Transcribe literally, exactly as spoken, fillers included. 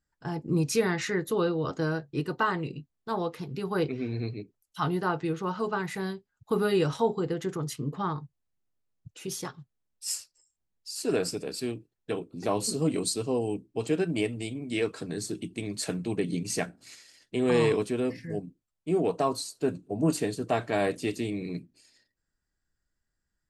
呃，你既然是作为我的一个伴侣，那我肯定会考虑到，比如说后半生会不会有后悔的这种情况去想。是的，是的，就有有时候，有时候我觉得年龄也有可能是一定程度的影响，因为我哦，觉得我，是，因为我到的我目前是大概接近